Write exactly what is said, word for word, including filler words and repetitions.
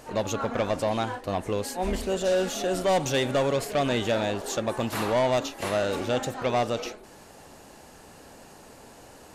dobrze poprowadzone, to na plus. No, myślę, że już jest dobrze i w dobrą stronę idziemy. Trzeba kontynuować, nowe rzeczy wprowadzać.